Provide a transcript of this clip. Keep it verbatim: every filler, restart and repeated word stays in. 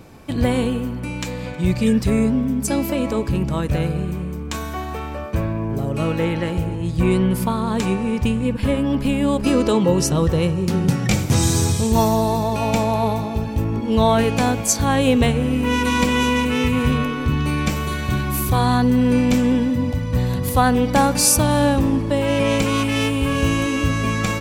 離遇見斷爭飛到傾台地，流流離離緣化雨蝶輕飄飄到無愁地，愛愛得凄美，分分得傷悲。